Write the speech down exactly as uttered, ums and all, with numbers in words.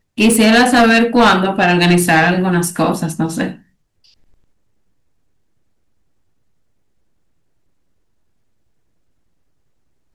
Quisiera saber cuándo para organizar algunas cosas, no sé.